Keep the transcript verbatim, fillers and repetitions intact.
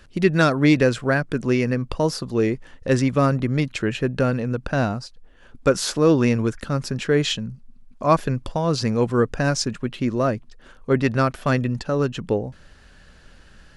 He did not read as rapidly and impulsively as Ivan Dmitrich had done in the past, but slowly and with concentration, often pausing over a passage which he liked or did not find intelligible.